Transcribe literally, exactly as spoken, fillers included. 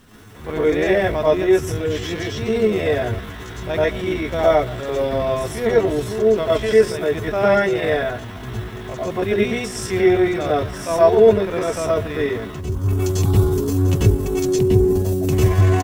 Проверяем ответственность учреждения, такие как э, сфера услуг, общественное питание, потребительский рынок, салоны красоты.